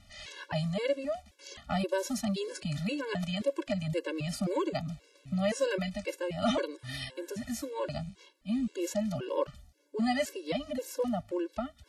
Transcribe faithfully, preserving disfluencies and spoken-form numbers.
Hay nervios, hay vasos sanguíneos que irrigan al diente porque el diente también es un órgano. No es solamente que está de adorno. Entonces es un órgano. Empieza el dolor. Una vez que ya ingresó la pulpa,